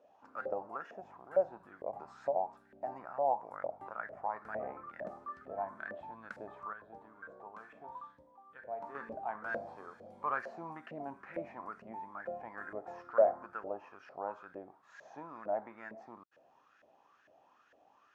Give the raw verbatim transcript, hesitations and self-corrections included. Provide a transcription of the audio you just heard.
a delicious residue of the salt and the olive oil that I fried my egg in. Did I mention that this residue is delicious? If I didn't, I meant to. But I soon became impatient with using my finger to extract the delicious residue. Soon I began to